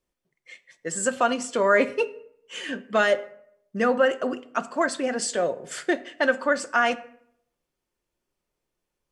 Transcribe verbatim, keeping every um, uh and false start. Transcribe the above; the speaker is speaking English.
This is a funny story, but nobody, we, of course we had a stove and of course I